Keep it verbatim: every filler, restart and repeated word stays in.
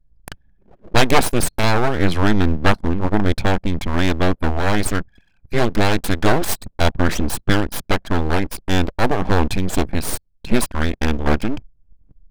My guest this hour is Raymond Buckland. We're going to be talking to Ray about the Weiser Field Guide to Ghost, Operation Spirit, Spectral Lights, and other hauntings of his history and legend.